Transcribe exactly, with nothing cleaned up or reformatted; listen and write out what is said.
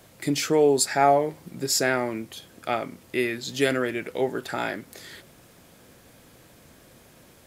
controls how the sound um, is generated over time.